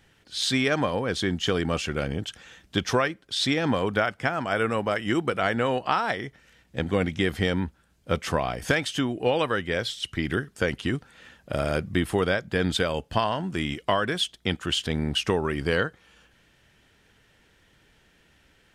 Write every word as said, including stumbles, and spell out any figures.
C M O, as in chili mustard onions, Detroit C M O dot com. I don't know about you, but I know I am going to give him a try. Thanks to all of our guests. Peter, thank you. Uh, before that, Denzel Palm, the artist. Interesting story there.